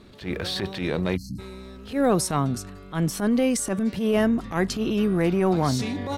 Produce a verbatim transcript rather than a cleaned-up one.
A city, a nation. Hero Songs on Sunday, seven p.m. R T E Radio one.